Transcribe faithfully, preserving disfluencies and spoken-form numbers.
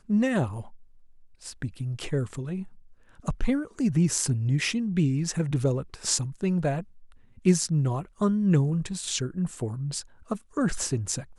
Now, speaking carefully, apparently these Sanusian bees have developed something that is not unknown to certain forms of Earth's insects.